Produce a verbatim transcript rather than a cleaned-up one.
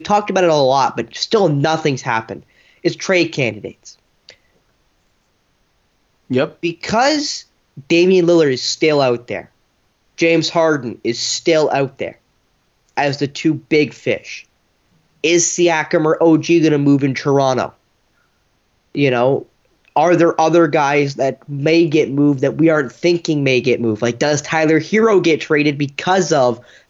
talked about it a lot, but still nothing's happened, is trade candidates. Yep. Because Damian Lillard is still out there, James Harden is still out there as the two big fish. Is Siakam or O G going to move in Toronto? You know, are there other guys that may get moved that we aren't thinking may get moved? Like, does Tyler Hero get traded because of